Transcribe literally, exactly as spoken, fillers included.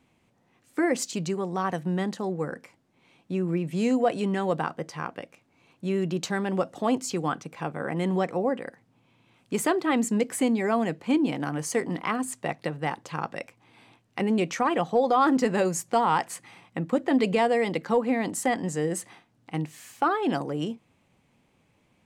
First, you do a lot of mental work. You review what you know about the topic. You determine what points you want to cover and in what order. You sometimes mix in your own opinion on a certain aspect of that topic, and then you try to hold on to those thoughts and put them together into coherent sentences, and finally,